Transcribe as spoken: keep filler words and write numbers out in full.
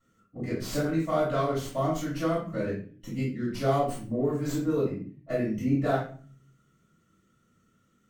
We'll get a seventy-five dollars sponsored job credit to get your jobs more visibility at Indeed dot com.